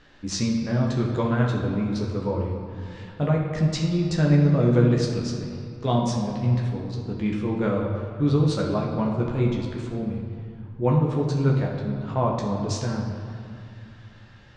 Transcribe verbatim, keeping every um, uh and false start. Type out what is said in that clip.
He seemed now to have gone out of the leaves of the volume, and I continued turning them over listlessly, glancing at intervals at the beautiful girl, who was also like one of the pages before me, wonderful to look at and hard to understand.